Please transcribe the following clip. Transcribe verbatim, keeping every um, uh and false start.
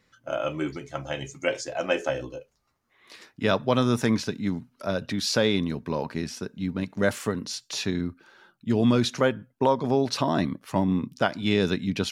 uh, a movement campaigning for Brexit, and they failed it. Yeah, one of the things that you uh, do say in your blog is that you make reference to your most read blog of all time from that year that you just